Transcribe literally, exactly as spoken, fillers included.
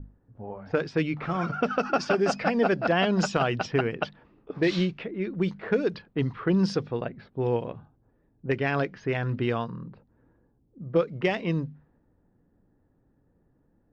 Boy. So, so you can't. So there's kind of a downside to it that you, you we could, in principle, explore the galaxy and beyond, but getting